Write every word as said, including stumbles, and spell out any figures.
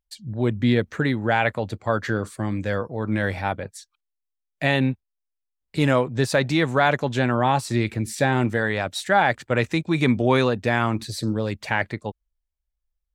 would be a pretty radical departure from their ordinary habits. And, you know, this idea of radical generosity, it can sound very abstract, but I think we can boil it down to some really tactical.